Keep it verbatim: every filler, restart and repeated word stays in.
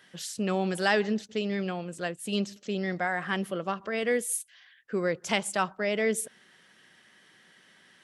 No one was allowed into the clean room. No one was allowed to see into the clean room, bar a handful of operators who were test operators.